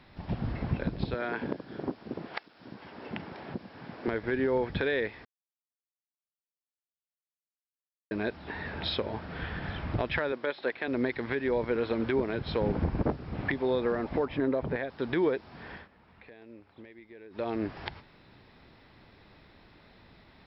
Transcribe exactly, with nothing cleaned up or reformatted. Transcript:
That's uh, my video today in it, so I'll try the best I can to make a video of it as I'm doing it, so people that are unfortunate enough to have to do it can maybe get it done